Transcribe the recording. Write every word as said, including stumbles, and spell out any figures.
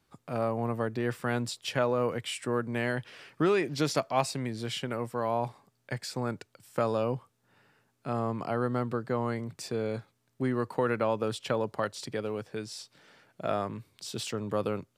uh, one of our dear friends, cello extraordinaire. Really just an awesome musician overall. Excellent fellow. Um, I remember going to, we recorded all those cello parts together with his um, sister and brother